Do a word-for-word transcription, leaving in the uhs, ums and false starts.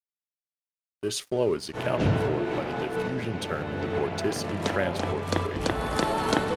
This flow is accounted for by the diffusion term in the vorticity transport equation.